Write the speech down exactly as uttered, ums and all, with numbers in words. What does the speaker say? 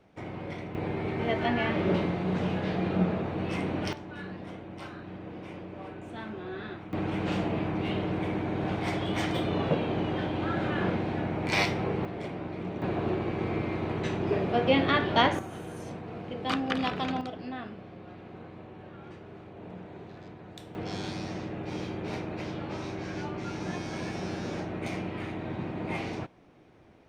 Kelihatan ya. Bagian atas kita menggunakan nomor enam.